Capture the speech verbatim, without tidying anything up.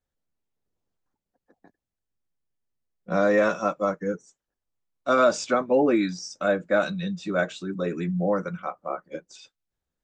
Uh, yeah, Hot Pockets. Uh, Strombolis I've gotten into actually lately more than Hot Pockets.